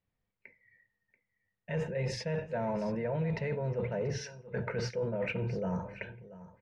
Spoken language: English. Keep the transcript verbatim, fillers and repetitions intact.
As they sat down on the only table in the place, the crystal merchant laughed.